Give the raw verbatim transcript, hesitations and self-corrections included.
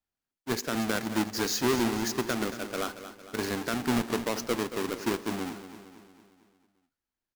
L'estandardització lingüística en el català, presentant una proposta d'ortografia comuna.